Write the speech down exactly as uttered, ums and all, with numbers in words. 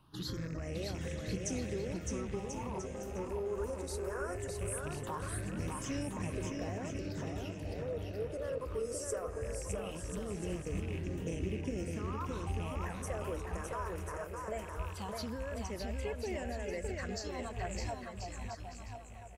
주시는 거예요. 빗질도 빗질도 도로로 해주시면 좋겠습니다. 쭉 봐드릴까요? 이렇게 나는 거 보이시죠? 보이시죠? 네, 네, 네, 이렇게 해서 감시하고 있다가 네, 자 지금 제가 테이프 연화를 해서 감시 연화 감시하고